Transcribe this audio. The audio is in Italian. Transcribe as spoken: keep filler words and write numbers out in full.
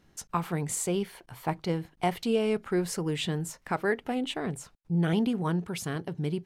offering safe, effective, F D A-approved solutions covered by insurance. ninety-one percent of MIDI